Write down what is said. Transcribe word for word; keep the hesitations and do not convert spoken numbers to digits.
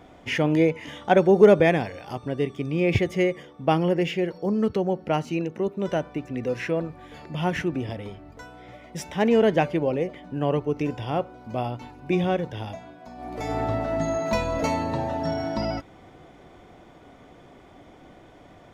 সঙ্গে আরও বগুড়া ব্যানার আপনাদেরকে নিয়ে এসেছে বাংলাদেশের অন্যতম প্রাচীন প্রত্নতাত্ত্বিক নিদর্শন ভাসু বিহারে। স্থানীয়রা যাকে বলে নরপতির ধাপ বা বিহার ধাপ।